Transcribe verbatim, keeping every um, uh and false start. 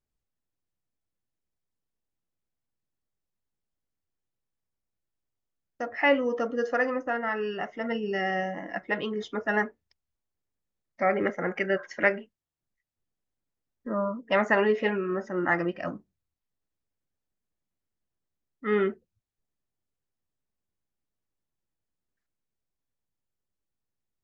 طب حلو. طب بتتفرجي مثلا على الافلام ال- افلام انجليش مثلا؟ تقعدي مثلا كده تتفرجي؟ اه يعني مثلا قولي فيلم مثلا عجبك قوي. امم.